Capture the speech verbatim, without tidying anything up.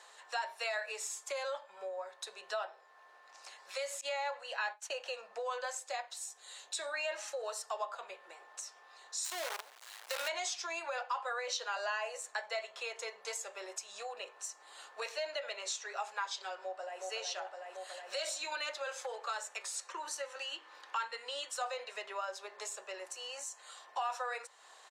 that there is still more to be done. This year, we are taking bolder steps to reinforce our commitment. Soon, the ministry will operationalize a dedicated disability unit within the Ministry of National Mobilization. Mobilize, mobilize. This unit will focus exclusively on the needs of individuals with disabilities, offering